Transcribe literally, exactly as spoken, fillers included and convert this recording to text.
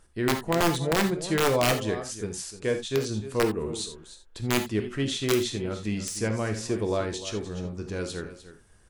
It requires more material objects than sketches and photos to meet the appreciation of these semi-civilized children of the desert.